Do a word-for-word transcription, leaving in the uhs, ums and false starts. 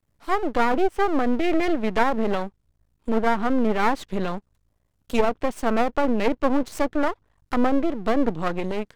हम गाड़ी से मंदिर लेल विदा भेलहुँ, मुदा हम निराश भेलहुँ किएक तऽ समय पर नहि पहुँच सकलहुँ आ मंदिर बंद भऽ गेलैक।